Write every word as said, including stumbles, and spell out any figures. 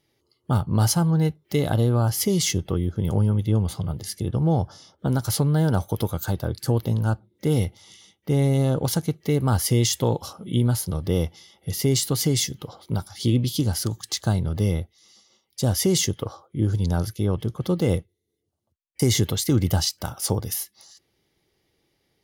まあ、正宗ってあれは聖書というふうに音読みで読むそうなんですけれども、まあ、なんかそんなようなことが書いてある経典があって、で、お酒ってまあ清酒と言いますので、清酒と清酒となんか響きがすごく近いので、じゃあ清酒というふうに名付けようということで、清酒として売り出したそうです。